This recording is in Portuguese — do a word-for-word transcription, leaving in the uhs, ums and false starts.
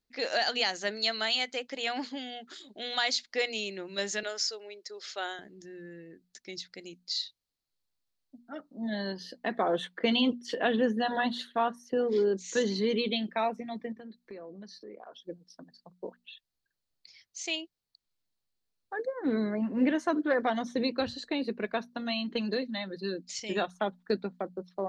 Que, aliás, a minha mãe até queria um, um mais pequenino, mas eu não sou muito fã de, de cães pequenitos. Ah, mas, epá, os pequenitos às vezes é mais fácil eh, para gerir em casa e não tem tanto pelo, mas eh, os grandes também são fofos. Sim, Hum, engraçado, epá, não sabia que gostas de cães, eu por acaso também tenho dois, né? Mas eu, tu sim. já sabes que eu estou farta de falar